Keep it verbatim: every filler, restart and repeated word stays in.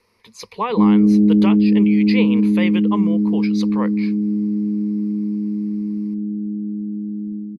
With supply lines, the Dutch and Eugene favoured a more cautious approach.